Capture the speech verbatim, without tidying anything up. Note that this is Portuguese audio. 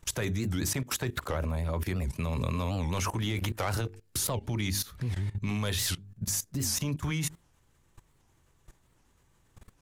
gostei de, de, sempre gostei de tocar, não é? Obviamente, não, não, não, não escolhi a guitarra só por isso, uhum. mas de, de, sinto isso.